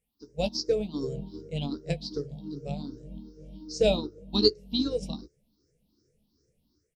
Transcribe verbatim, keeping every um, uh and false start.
to what's going on in our external environment. So what it feels like